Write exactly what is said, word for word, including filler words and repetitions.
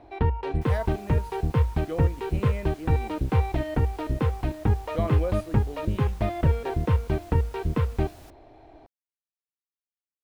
and happiness going hand in hand. John Wesley believed